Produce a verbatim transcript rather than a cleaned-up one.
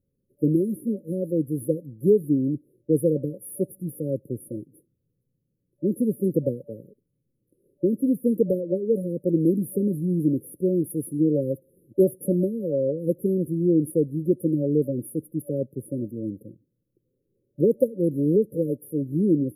The national average is that giving was at about sixty-five percent. I want you to think about that. I want you to think about what would happen, and maybe some of you even experienced this in your life, if tomorrow I came to you and said, you get to now live on sixty-five percent of your income. What that would look like for you and your